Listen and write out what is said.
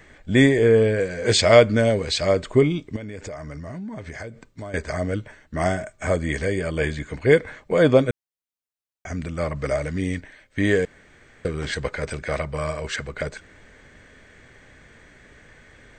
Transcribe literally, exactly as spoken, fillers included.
لإسعادنا وإسعاد كل من يتعامل معهم. ما في حد ما يتعامل مع هذه الهيئة، الله يجزيكم خير. وأيضا الحمد لله رب العالمين في شبكات الكهرباء أو شبكات